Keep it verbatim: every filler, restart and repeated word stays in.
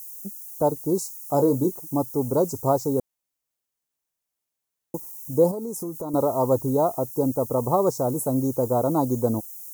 Turkish, Arabic ಮತ್ತು ಬ್ರಜ್ ಭಾಷೆಯ ದೆಹಲಿ ಸುಲ್ತಾನರ ಅವಧಿಯ ಅತ್ಯಂತ ಪ್ರಭಾವಶಾಲಿ ಸಂಗೀತಗಾರನಾಗಿದ್ದನು.